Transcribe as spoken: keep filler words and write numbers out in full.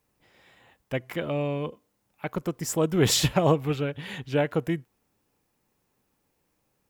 Tak uh, ako to ty sleduješ? Alebo že, že ako ty